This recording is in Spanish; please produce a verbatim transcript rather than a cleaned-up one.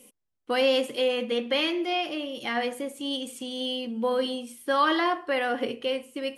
Pues eh, depende, eh, a veces sí, sí voy sola, pero es que si me